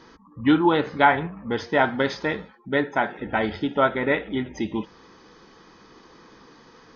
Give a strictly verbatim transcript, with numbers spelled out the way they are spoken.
Juduez gain, besteak beste, beltzak eta ijitoak ere hil zituzten.